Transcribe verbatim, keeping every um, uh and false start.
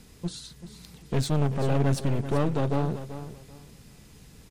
Es una palabra espiritual dada